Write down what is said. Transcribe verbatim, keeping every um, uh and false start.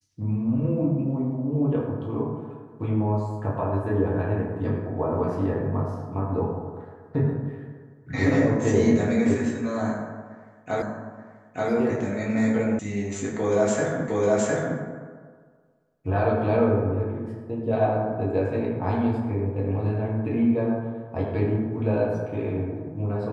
muy, muy, muy a futuro, fuimos capaces de viajar en el tiempo o algo así, algo más, más loco. Es algo Sí, que, también esa que es una, al- algo que sí, también me he preguntado si se podrá hacer, podrá hacer. claro, claro, mira que existen ya desde hace años que tenemos esa intriga, hay películas que unas son